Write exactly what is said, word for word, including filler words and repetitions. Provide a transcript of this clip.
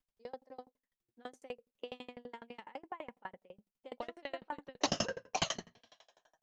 y otro, no sé qué, en la, hay varias partes. Que ¿Cuál se le fuiste?